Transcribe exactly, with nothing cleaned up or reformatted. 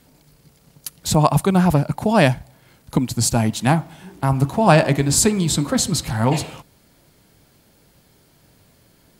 So I'm going to have a, a choir come to the stage now, and the choir are going to sing you some Christmas carols